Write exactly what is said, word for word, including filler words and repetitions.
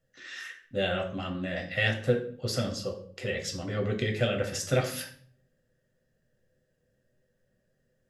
Det är att man äter och sen så kräks man. Jag brukar ju kalla det för straff.